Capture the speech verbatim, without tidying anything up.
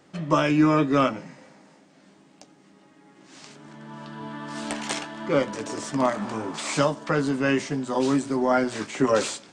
by your gunner. Good, that's a smart move. Self-preservation's always the wiser choice.